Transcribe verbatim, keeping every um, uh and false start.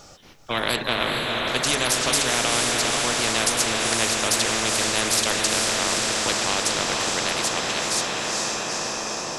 or a, uh, a D N S cluster add-on using core D N S to the Kubernetes cluster, and we can then start to um, deploy pods and other Kubernetes objects.